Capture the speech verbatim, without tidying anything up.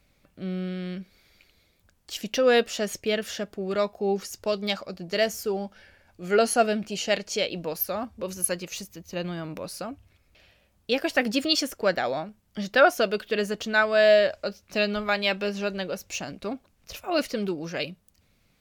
mm, ćwiczyły przez pierwsze pół roku w spodniach od dresu, w losowym t-shircie i boso, bo w zasadzie wszyscy trenują boso. I jakoś tak dziwnie się składało, że te osoby, które zaczynały od trenowania bez żadnego sprzętu, trwały w tym dłużej.